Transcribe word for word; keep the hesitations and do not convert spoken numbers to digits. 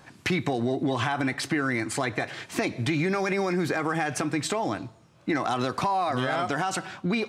people will, will have an experience like that. Think, do you know anyone who's ever had something stolen? You know, out of their car or yeah. out of their house. We